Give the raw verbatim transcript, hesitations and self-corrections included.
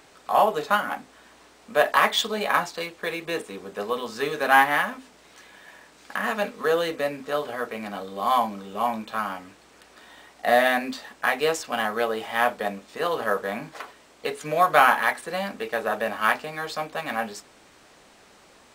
all the time. But actually, I stay pretty busy with the little zoo that I have. I haven't really been field herping in a long, long time. And I guess when I really have been field herping, it's more by accident because I've been hiking or something and I just